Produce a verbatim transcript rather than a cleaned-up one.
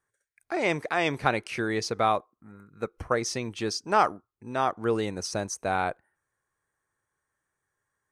I am I am kind of curious about the pricing, just not not really in the sense that